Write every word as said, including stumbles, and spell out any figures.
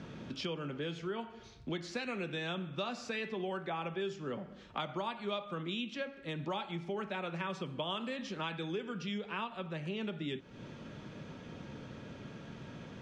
the children of Israel, which said unto them, Thus saith the Lord God of Israel, I brought you up from Egypt, and brought you forth out of the house of bondage, and I delivered you out of the hand of the